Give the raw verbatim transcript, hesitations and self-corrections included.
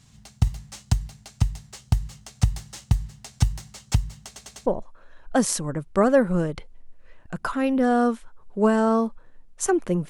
A sort of brotherhood. A kind of, well, something